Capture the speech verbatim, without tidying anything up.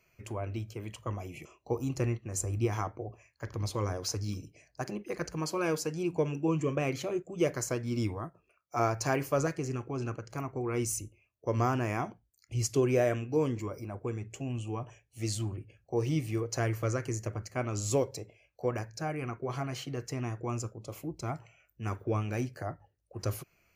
tuandike vitu kama hivyo. Kwa internet inasaidia hapo katika masuala ya usajili. Lakini pia katika masuala ya usajili kwa mgonjwa ambaye alishawahi kuja akasajiliwa, uh, taarifa zake zinakuwa zinapatikana kwa urahisi, kwa maana ya historia ya mgonjwa inakuwa imetunzwa vizuri. Kwa hivyo taarifa zake zitapatikana zote. Kwa daktari anakuwa hana shida tena ya kuanza kutafuta na kuhangaika kutafuta